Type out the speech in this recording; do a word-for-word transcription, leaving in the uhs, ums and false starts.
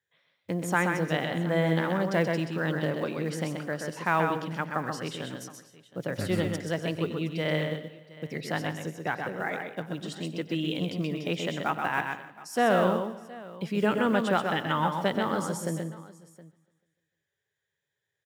and signs of it. And then I want to dive deeper into what you were saying, Chris, of how we can have conversations with our students, because I think what you did with your son is exactly right. Of we just need to be in communication about that. So, if you don't know much about fentanyl, fentanyl is a synthetic